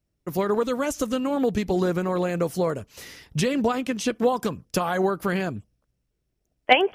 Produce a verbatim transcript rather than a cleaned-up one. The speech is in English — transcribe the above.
Florida, where the rest of the normal people live in Orlando, Florida. Jane Blankenship, welcome to I Work for Him. Thank